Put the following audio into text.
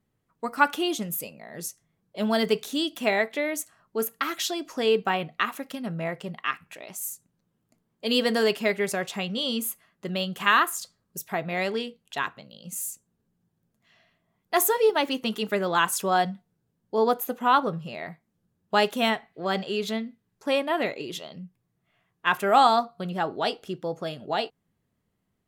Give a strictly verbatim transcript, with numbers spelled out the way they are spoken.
were Caucasian singers, and one of the key characters was actually played by an African-American actress. And even though the characters are Chinese, the main cast was primarily Japanese. Now, some of you might be thinking for the last one, well, what's the problem here? Why can't one Asian play another Asian? After all, when you have white people playing white,